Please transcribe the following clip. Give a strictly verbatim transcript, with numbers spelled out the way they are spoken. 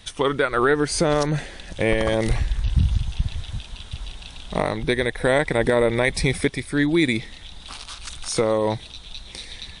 Just floated down the river some, and I'm digging a crack, and I got a nineteen fifty-three Wheatie. So